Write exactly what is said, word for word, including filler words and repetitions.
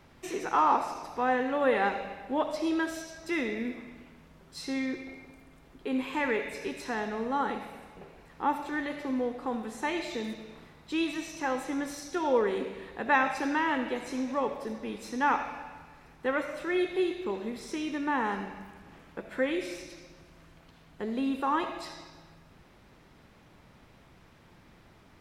is asked by a lawyer what he must do to inherit eternal life. After a little more conversation, Jesus tells him a story about a man getting robbed and beaten up. There are three people who see the man: a priest, a Levite,